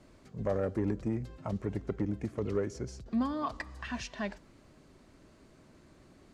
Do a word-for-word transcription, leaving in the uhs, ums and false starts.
variability, unpredictability for the races. Mark hashtag